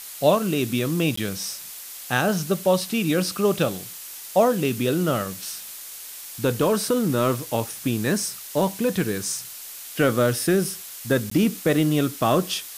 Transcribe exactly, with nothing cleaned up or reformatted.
or labium majus, as the posterior scrotal or labial nerves. The dorsal nerve of penis or clitoris traverses the deep perineal pouch